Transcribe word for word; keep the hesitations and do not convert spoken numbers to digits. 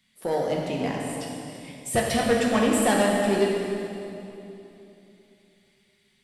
Full empty nest. September twenty-seventh through the